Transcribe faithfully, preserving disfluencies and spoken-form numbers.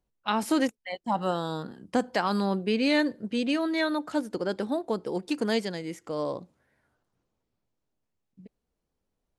あ、そうですね、多分。だってあの、ビリエン、ビリオネアの数とか、だって香港って大きくないじゃないですか。